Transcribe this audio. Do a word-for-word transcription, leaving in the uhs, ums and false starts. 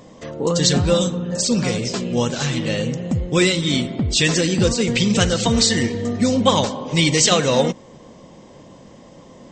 这首歌送给我的爱人，我愿意选择一个最平凡的方式拥抱你的笑容。